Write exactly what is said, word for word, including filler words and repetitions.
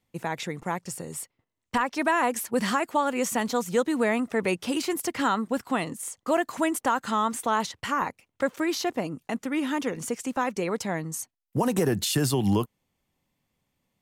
manufacturing practices. Pack your bags with high-quality essentials you'll be wearing for vacations to come with Quince. Go to quince.com slash pack for free shipping and three sixty-five day returns. Want to get a chiseled look